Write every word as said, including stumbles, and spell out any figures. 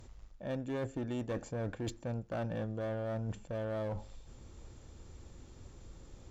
Andre Fili Dexter, Kirsten Tan and Brian Farrell.